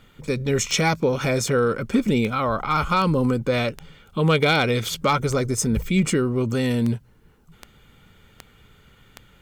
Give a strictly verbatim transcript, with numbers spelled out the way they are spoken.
that Nurse Chapel has her epiphany or aha moment that, oh my God, if Spock is like this in the future, well then